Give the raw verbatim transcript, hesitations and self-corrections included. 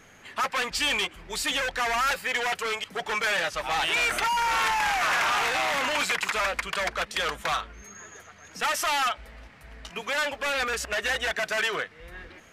hapa nchini usije ukawaathiri watu wengine huko mbele ya safari. Uamuzi tutaukatia tuta rufaa. Sasa ndugu yangu pale na jaji akataliwe.